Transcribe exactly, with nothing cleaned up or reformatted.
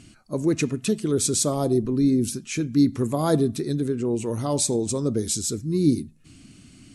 of which a particular society believes that should be provided to individuals or households on the basis of need.